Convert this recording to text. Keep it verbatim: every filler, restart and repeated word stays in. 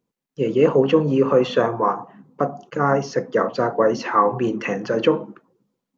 爺爺好鐘意去上環畢街食油炸鬼炒麵艇仔粥